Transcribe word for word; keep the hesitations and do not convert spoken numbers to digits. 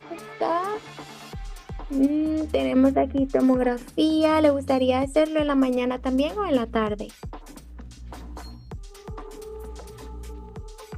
Está. Mm, tenemos aquí tomografía. ¿Le gustaría hacerlo en la mañana también o en la tarde?